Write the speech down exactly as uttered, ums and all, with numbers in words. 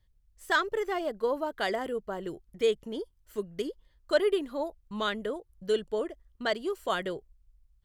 సాంప్రదాయ గోవా కళారూపాలు దేఖ్ని, ఫుగ్డి, కొరిడిన్హో, మాండో, దుల్పోడ్ మరియు ఫాడో.